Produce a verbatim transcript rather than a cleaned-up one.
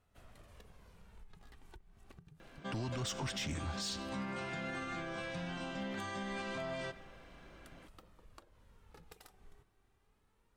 Tudo às cortinas.